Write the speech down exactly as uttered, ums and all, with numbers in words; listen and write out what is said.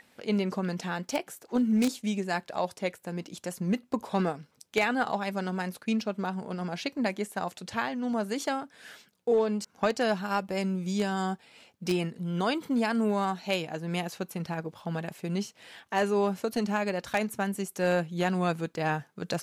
in den Kommentaren Text und mich, wie gesagt, auch Text, damit ich das mitbekomme. Gerne auch einfach nochmal einen Screenshot machen und nochmal schicken. Da gehst du auf total Nummer sicher. Und heute haben wir den neunten Januar. Hey, also mehr als vierzehn Tage brauchen wir dafür nicht. Also vierzehn Tage, der dreiundzwanzigsten Januar wird der wird das